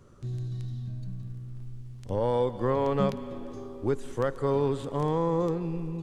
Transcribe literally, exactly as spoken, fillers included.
All grown up with freckles on